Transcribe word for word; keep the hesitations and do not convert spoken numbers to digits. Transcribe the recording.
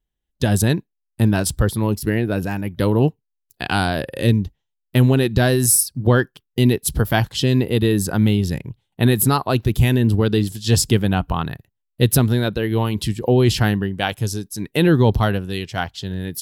doesn't. And that's personal experience. That's anecdotal. Uh, and and when it does work in its perfection, it is amazing. And it's not like the canons where they've just given up on it. It's something that they're going to always try and bring back because it's an integral part of the attraction and it's